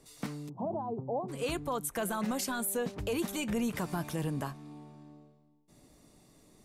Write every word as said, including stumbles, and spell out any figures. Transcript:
Her ay on AirPods kazanma şansı Erikli gri kapaklarında.